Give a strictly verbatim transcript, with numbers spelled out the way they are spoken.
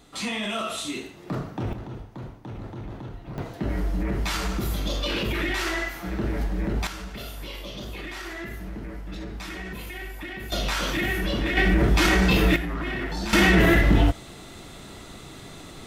Tan up shit.